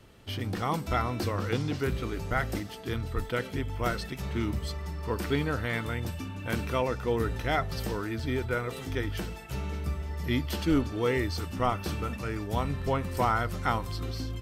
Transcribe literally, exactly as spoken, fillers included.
Washing compounds are individually packaged in protective plastic tubes for cleaner handling and color-coded caps for easy identification. Each tube weighs approximately one point five ounces.